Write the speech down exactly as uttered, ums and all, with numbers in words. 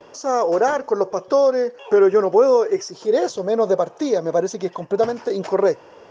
a orar con los pastores, pero yo no puedo exigir eso, menos de partida. Me parece que es completamente incorrecto.